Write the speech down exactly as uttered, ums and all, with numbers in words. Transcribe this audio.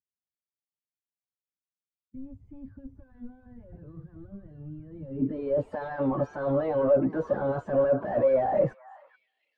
Sí, sí, justo vengo de recogerlo del nido y ahorita ya están almorzando y en un ratito se van a hacer la tarea.